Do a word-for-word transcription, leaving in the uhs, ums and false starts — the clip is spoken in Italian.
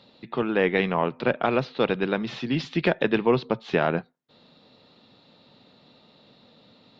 Si collega inoltre alla storia della missilistica e del volo spaziale.